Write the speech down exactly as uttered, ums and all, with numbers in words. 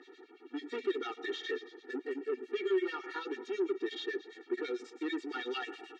be thinking about this shit and, and, and figuring out how to deal with this shit, because it is my life.